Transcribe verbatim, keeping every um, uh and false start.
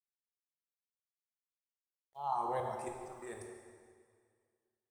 Ah, bueno, aquí también.